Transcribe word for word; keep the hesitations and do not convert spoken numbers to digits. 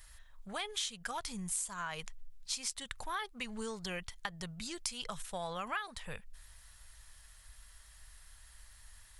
When she got inside, she stood quite bewildered at the beauty of all around her.